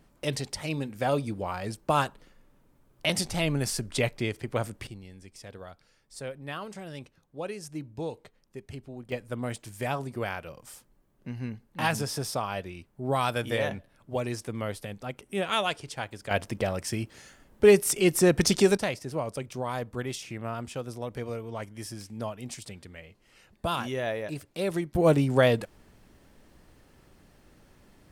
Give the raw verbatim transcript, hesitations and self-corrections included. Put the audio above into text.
entertainment value-wise, but entertainment is subjective. People have opinions, et cetera. So now I'm trying to think, what is the book that people would get the most value out of mm-hmm. as mm-hmm. a society, rather than yeah. what is the most ent- like you know I like Hitchhiker's Guide to the Galaxy, but it's it's a particular taste as well. It's like dry British humor. I'm sure there's a lot of people that were like, this is not interesting to me. But yeah, yeah. if everybody read